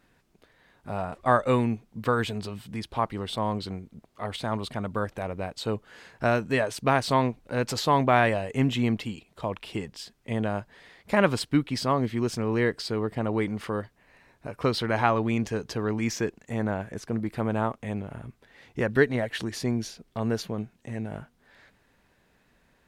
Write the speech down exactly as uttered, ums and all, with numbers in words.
uh, our own versions of these popular songs, and our sound was kind of birthed out of that. So, uh, yeah, it's by a song. Uh, it's a song by uh, M G M T called "Kids," and uh, kind of a spooky song if you listen to the lyrics. So we're kind of waiting for uh, closer to Halloween to to release it, and uh, it's going to be coming out. And um, yeah, Brittany actually sings on this one, and uh,